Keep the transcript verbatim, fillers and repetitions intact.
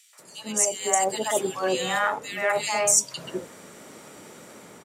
Universidad de California, Berkeley.